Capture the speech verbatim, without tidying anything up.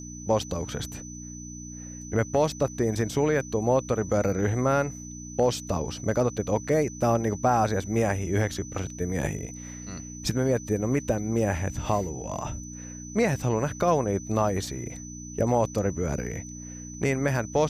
postauksesta. Niin me postattiin siinä suljettuun moottoripyöräryhmään postaus. Me katsottiin, että okei, tää on niinku pääasiassa miehiä, yhdeksänkymmentä prosenttia miehiä. Mm. Sitten me miettii, no mitä miehet haluaa. Miehet haluaa nähdä kauniita naisia ja moottoripyöriä. Niin mehän